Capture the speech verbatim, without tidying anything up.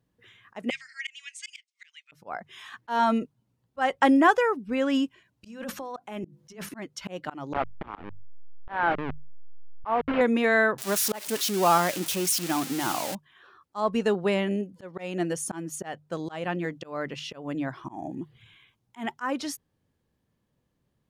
I've never heard anyone sing it really before. Um, but another really beautiful and different take on a love song. Um, I'll be your mirror, reflect what you are in case you don't know. I'll be the wind, the rain, and the sunset, the light on your door to show when you're home. And I just,